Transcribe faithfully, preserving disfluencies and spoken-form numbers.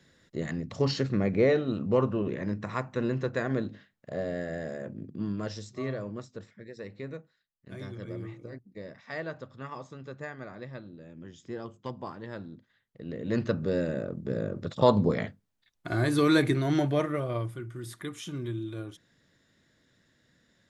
يعني تخش في مجال برضو، يعني انت حتى اللي انت تعمل آه، ماجستير او اه. ماستر في حاجة زي كده، انت ايوه هتبقى ايوه. محتاج حالة تقنعها اصلا انت تعمل عليها الماجستير او تطبق عليها ال- اللي انت ب- ب- بتخاطبه يعني. انا عايز اقول لك ان هم بره في البريسكريبشن